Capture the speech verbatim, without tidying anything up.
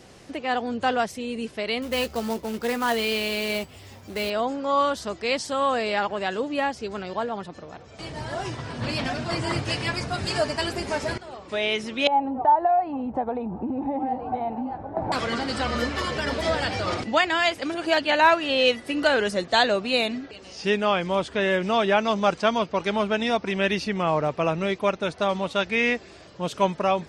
¿Que algún talo así diferente, como con crema de, de hongos o queso, eh, algo de alubias, y bueno, igual vamos a probar. Oye, ¿no me podéis decir qué, qué habéis comido? ¿Qué tal lo estáis pasando? Pues bien, talo y chacolín. Bien. ¿Pero nos han dicho algo un poco caro, un poco barato? Bueno, es, hemos cogido aquí al lado y cinco euros el talo, bien. Sí, no, hemos que no, ya nos marchamos porque hemos venido a primerísima hora. Para las nueve y cuarto estábamos aquí, hemos comprado